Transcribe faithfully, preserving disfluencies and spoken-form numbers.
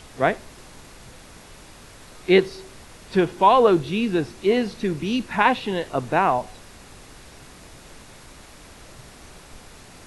right? It's to follow Jesus is to be passionate about